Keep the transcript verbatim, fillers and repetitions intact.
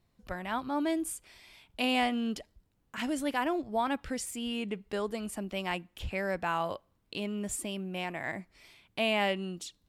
burnout moments. And I was like, I don't want to proceed building something I care about in the same manner. And